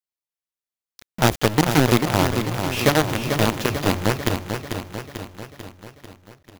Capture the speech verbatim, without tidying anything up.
After defeating Army, Shelby entered the